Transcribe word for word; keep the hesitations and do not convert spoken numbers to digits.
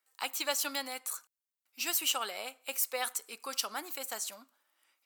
Activation bien-être. Je suis Shirley, experte et coach en manifestation.